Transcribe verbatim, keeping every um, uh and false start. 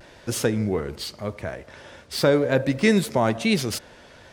The same words. Okay. So it begins by Jesus